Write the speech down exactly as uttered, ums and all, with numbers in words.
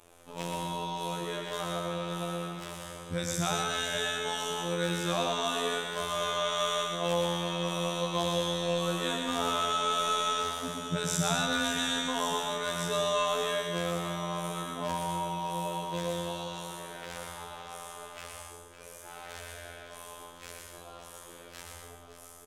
پسر مرزای من آقای من پسر مرزای من آقای